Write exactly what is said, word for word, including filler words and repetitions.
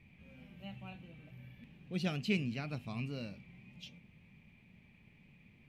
我想借你家的房子